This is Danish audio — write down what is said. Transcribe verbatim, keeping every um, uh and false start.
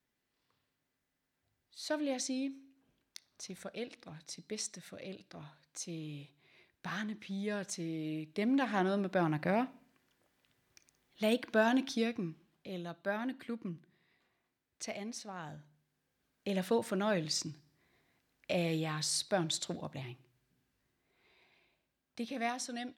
Så vil jeg sige til forældre, til bedsteforældre, til barnepiger, til dem, der har noget med børn at gøre. Lad ikke børnekirken eller børneklubben tage ansvaret eller få fornøjelsen af jeres børns trooplæring. Det kan være så nemt